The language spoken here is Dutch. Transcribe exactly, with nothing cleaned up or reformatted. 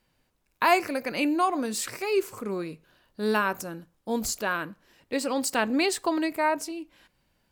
eigenlijk een enorme scheefgroei laten ontstaan. Dus er ontstaat miscommunicatie.